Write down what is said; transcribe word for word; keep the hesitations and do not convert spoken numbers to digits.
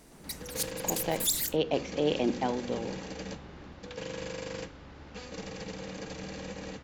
Cortex, A X A and Aldo.